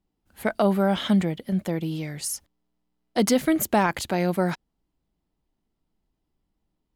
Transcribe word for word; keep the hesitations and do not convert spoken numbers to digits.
for over one hundred thirty years. A difference backed by over